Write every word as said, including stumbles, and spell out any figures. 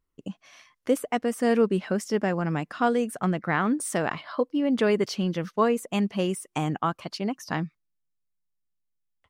This episode will be hosted by one of my colleagues on the ground, so I hope you enjoy the change of voice and pace, and I'll catch you next time.